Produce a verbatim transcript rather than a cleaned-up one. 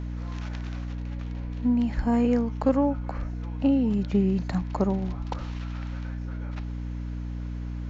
Михаил Круг и Ирина Круг.